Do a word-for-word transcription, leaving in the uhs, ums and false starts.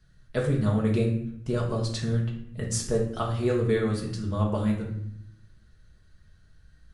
Every now and again, the outlaws turned and sped a hail of arrows into the mob behind them.